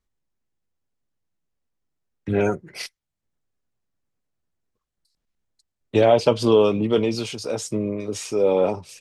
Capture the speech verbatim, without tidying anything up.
Ja. Ja, ich habe so libanesisches Essen ist, äh